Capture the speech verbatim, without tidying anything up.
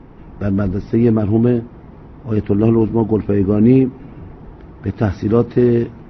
در مدرسه مرحوم آیت الله العظمی گلپایگانی به تحصیلات